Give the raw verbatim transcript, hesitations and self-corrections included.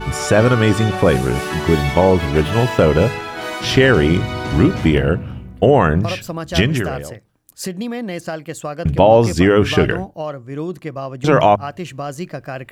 in seven amazing flavors, including Ball's original soda, cherry, root beer, orange, ginger ale, Sydney में नए साल के स्वागत के Ball's zero sugar. और विरोध के बावजूद आतिशबाजी का कार्यक्रम